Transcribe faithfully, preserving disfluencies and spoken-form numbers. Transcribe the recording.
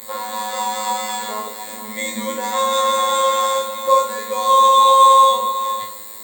میدونم